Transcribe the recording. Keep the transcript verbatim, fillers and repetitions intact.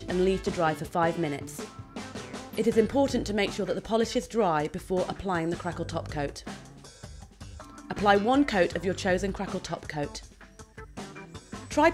and leave to dry for five minutes. It is important to make sure that the polish is dry before applying the Crackle top coat. Apply one coat of your chosen Crackle top coat.